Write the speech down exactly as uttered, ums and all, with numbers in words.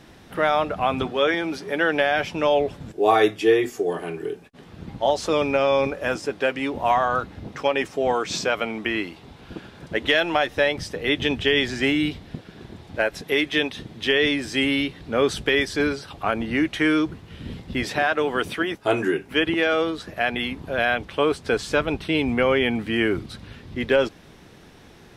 Ground on the Williams International Y J four hundred, also known as the W R twenty-four seven B. Again, my thanks to Agent J Z. That's Agent J Z, no spaces, on YouTube. He's had over three hundred videos and he and close to seventeen million views. He does